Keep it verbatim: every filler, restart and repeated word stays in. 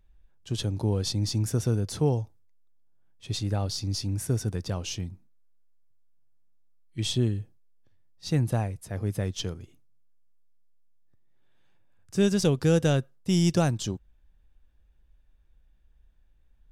铸成过形形色色的错，学习到形形色色的教训，于是现在才会在这里。这是这首歌的第一段主